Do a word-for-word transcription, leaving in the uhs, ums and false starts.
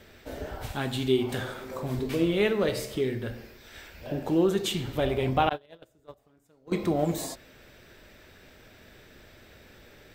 A direita com o do banheiro, a esquerda com o closet, vai ligar em paralelo. Essas alto-falantes são oito ohms.